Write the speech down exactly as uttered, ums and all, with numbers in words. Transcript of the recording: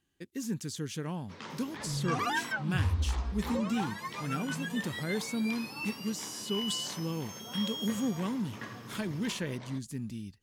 It isn't a search at all. Don't search, match with Indeed. When I was looking to hire someone, it was so slow and overwhelming. I wish I had used Indeed.